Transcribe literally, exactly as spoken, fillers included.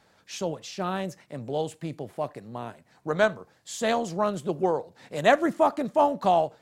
so it shines and blows people fucking mind. Remember, sales runs the world. And every fucking phone call